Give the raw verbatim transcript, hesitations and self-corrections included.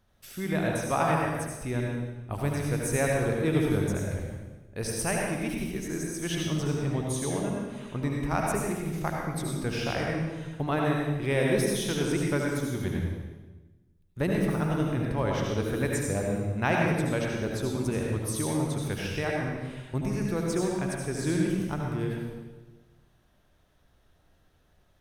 Gefühle als Wahrheit akzeptieren, auch wenn sie verzerrt oder irreführend sein können. Es zeigt, wie wichtig es ist, zwischen unseren Emotionen und den tatsächlichen Fakten zu unterscheiden, um eine realistischere Sichtweise zu gewinnen. Wenn wir von anderen enttäuscht oder verletzt werden, neigen wir zum Beispiel dazu, unsere Emotionen zu verstärken und die Situation als persönlichen Angriff